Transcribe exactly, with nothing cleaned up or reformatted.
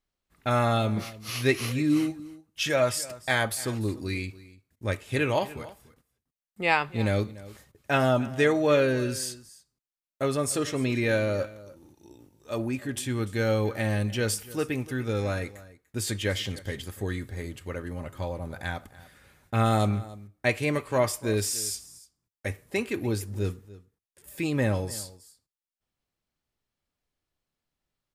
um, that you just absolutely like hit it off with. Yeah. You know, um, there was, I was on social media a week or two ago and just flipping through the, like, the suggestions page, the For You page, whatever you want to call it on the app. Um, I came across this, I think it was the females